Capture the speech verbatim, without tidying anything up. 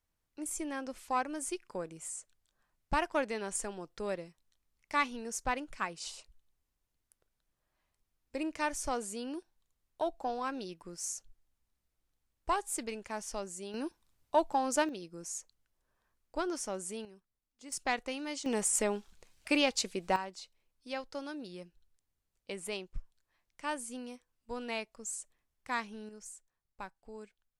ensinando formas e cores. Para coordenação motora, carrinhos para encaixe. Brincar sozinho ou com amigos. Pode-se brincar sozinho ou com os amigos. Quando sozinho, desperta a imaginação, criatividade e autonomia. Exemplo: casinha, bonecos, carrinhos, parkour,